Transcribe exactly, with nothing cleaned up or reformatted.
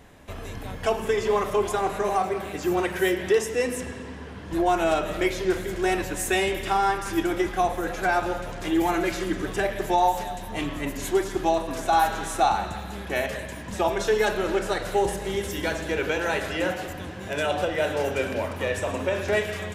A couple things you want to focus on in pro hopping is you want to create distance. You want to make sure your feet land at the same time so you don't get caught for a travel, and you want to make sure you protect the ball and, and switch the ball from side to side, okay? So I'm going to show you guys what it looks like full speed so you guys can get a better idea, and then I'll tell you guys a little bit more, okay? So I'm going to penetrate.